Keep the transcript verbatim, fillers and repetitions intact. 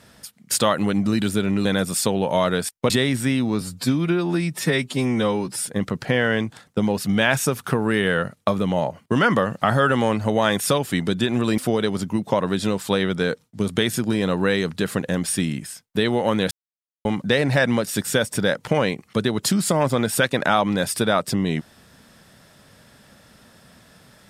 starting with Leaders of the New and as a solo artist. But Jay-Z was dutifully taking notes and preparing the most massive career of them all. Remember, I heard him on Hawaiian Sophie, but didn't really before there was a group called Original Flavor that was basically an array of different M Cs. They were on their album. They hadn't had much success to that point, but there were two songs on the second album that stood out to me.